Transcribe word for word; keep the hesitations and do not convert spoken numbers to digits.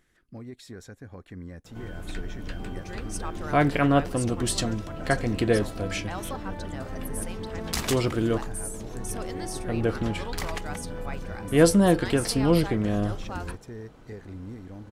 ما یک سیاست حاکمیتی افزایش جمعیت. А гранат там, допустим, как они кидаются вообще? Тоже прилег. Отдохнуть. Я знаю, как я с ножиками.